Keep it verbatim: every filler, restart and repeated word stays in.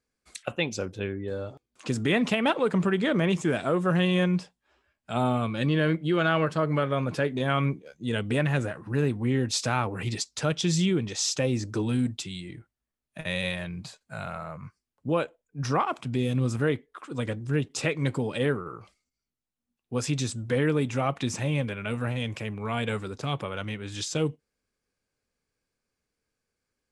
I think so too. Yeah. Because Ben came out looking pretty good, man. He threw that overhand. Um, and, you know, you and I were talking about it on the takedown. You know, Ben has that really weird style where he just touches you and just stays glued to you. And um, what dropped Ben was a very, like a very technical error. Was he just barely dropped his hand and an overhand came right over the top of it. I mean, it was just so